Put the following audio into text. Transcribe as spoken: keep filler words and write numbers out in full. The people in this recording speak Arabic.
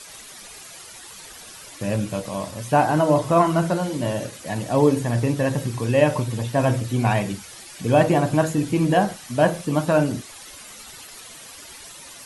فهمتك اه. بس انا مؤخرا مثلا آه، يعني اول سنتين ثلاثه في الكليه كنت بشتغل في تيم عادي. دلوقتي انا في نفس التيم ده، بس مثلا